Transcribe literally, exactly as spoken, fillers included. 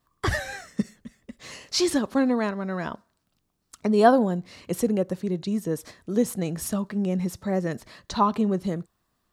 She's up running around, running around. And the other one is sitting at the feet of Jesus, listening, soaking in his presence, talking with him.